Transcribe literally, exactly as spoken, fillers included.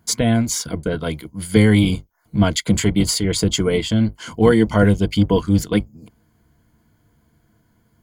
stance that like very much contributes to your situation, or you're part of the people who's like